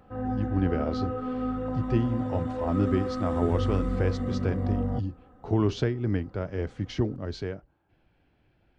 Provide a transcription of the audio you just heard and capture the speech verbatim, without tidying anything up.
i universet. Ideen om fremmede væsener har jo også været en fast bestanddel i kolossale mængder af fiktion og især